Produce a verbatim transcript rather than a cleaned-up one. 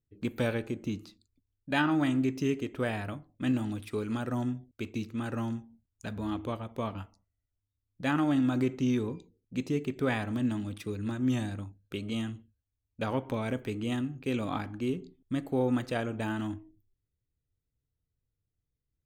gi peke ki tic. Dano weng gitye ki twero me nongo col marom pi tic marom labongo apokapoka. Dano weng ma gitiyo gitye ki twero me nongo col ma myero pi gin dok opore pi gin ki luotgi me kwo macalo dano.